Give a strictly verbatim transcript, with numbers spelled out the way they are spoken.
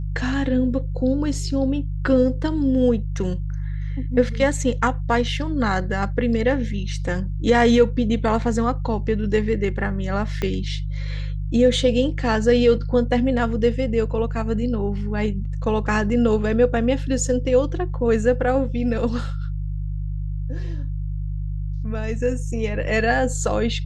Caramba, como esse homem canta muito. Eu fiquei assim, apaixonada à primeira vista. E aí eu pedi para ela fazer uma cópia do D V D para mim, ela fez. E eu cheguei em casa e eu, quando terminava o D V D, eu colocava de novo, aí colocava de novo. Aí meu pai, minha filha, você não tem outra coisa para ouvir, não. Mas assim, era, era só